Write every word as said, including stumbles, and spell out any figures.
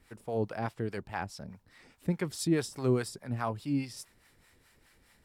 fold after their passing. Think of C S Lewis and how he